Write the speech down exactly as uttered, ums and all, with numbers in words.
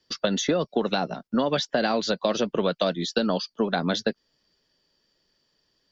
La suspensió acordada no abastarà els acords aprovatoris de nous programes d'actuació.